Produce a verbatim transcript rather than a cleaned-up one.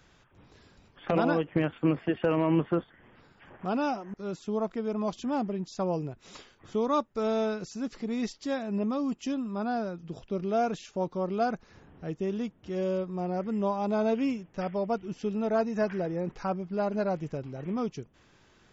Assalomu alaykum, yaxshimisiz, salomatmisiz? Mana So'robga bermoqchiman birinchi savolni. So'rob, sizni fikringizcha nima uchun mana doktorlar, shifokorlar aytaylik, mana bu noan'anaviy tabobat usulini rad etadilar, ya'ni tabiblarni rad etadilar? Nima uchun?